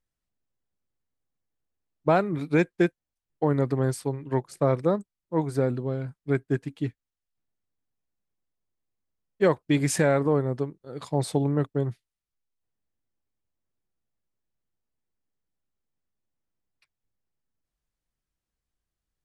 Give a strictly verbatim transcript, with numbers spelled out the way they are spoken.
Ben Red Dead oynadım en son Rockstar'dan. O güzeldi baya. Red Dead iki. Yok, bilgisayarda oynadım. E, Konsolum yok benim.